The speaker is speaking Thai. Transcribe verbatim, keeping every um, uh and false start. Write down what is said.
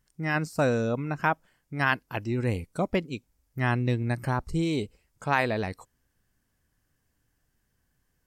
งานเสริมนะครับงานอดิเรกก็เป็นอีกงานหนึ่งนะครับที่ใครหลายๆคน